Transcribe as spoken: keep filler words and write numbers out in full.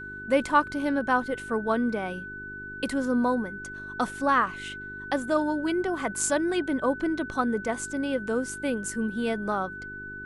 They talked to him about it for one day. It was a moment, a flash, as though a window had suddenly been opened upon the destiny of those things whom he had loved.